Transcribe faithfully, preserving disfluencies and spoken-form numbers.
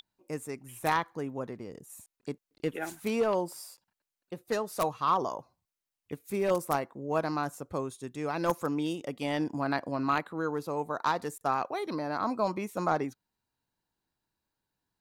is exactly what it is. It it yeah. feels it feels so hollow. It feels like, what am I supposed to do? I know for me, again, when I when my career was over, I just thought, wait a minute, I'm going to be somebody's